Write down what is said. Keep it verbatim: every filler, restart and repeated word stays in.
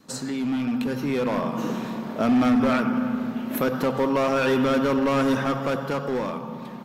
تسليما كثيرا. أما بعد، فاتقوا الله عباد الله حق التقوى،